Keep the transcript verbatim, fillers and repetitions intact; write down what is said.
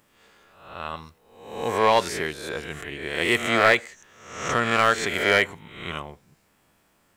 Um, overall, the series has been pretty good. If you like tournament arcs, like if you like, you know,